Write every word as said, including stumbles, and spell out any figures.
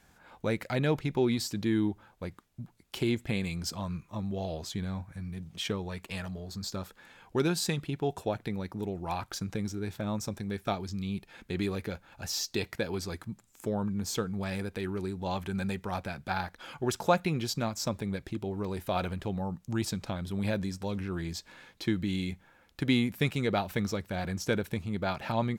Like, I know people used to do like cave paintings on, on walls, you know, and it'd show like animals and stuff. Were those same people collecting like little rocks and things that they found, something they thought was neat, maybe like a, a stick that was like formed in a certain way that they really loved, and then they brought that back? Or was collecting just not something that people really thought of until more recent times, when we had these luxuries to be to be thinking about things like that, instead of thinking about how am,